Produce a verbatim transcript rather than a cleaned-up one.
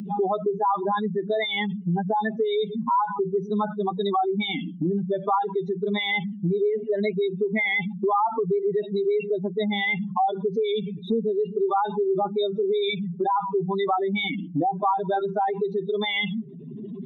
बहुत ही सावधानी से करें, अचानक से आपकी किस्मत चमकने वाली है। व्यापार के क्षेत्र में निवेश करने के इच्छुक हैं तो आप बेझिझक निवेश कर सकते हैं और किसी सुसज्जित परिवार से विवाह के अवसर भी प्राप्त होने वाले हैं। व्यापार व्यवसाय के क्षेत्र में